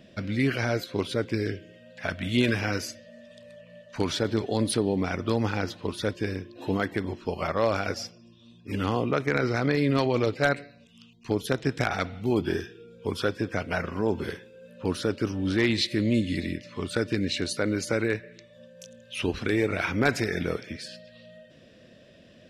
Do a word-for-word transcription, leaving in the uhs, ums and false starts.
تبلیغ هست، فرصت تبیین هست، فرصت انس با مردم هست، فرصت کمک به فقرا هست اینها. لکن از همه اینها بالاتر فرصت تعبده، فرصت تقربه، فرصت روزه ایست که میگیرید، فرصت نشستن سر سفره رحمت الهی است.